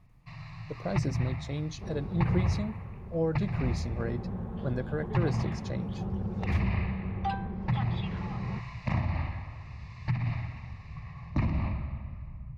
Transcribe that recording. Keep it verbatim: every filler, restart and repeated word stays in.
The prices may change at an increasing or decreasing rate when the characteristics change.